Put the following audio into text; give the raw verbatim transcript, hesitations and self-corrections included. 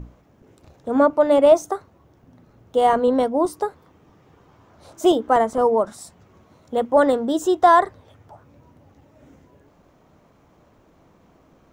Yo me voy a poner esta, que a mí me gusta. Sí, para S E O Works. Le ponen visitar.